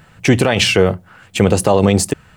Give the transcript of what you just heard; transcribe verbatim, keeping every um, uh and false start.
чуть раньше, чем это стало мейнстримом.